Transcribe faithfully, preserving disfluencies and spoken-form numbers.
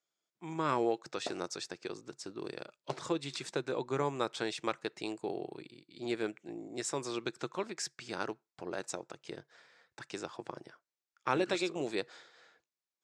mało kto się na coś takiego zdecyduje. Odchodzi ci wtedy ogromna część marketingu i, i nie wiem, nie sądzę, żeby ktokolwiek z P R u polecał takie, takie zachowania. Ale Wiesz tak jak co? mówię,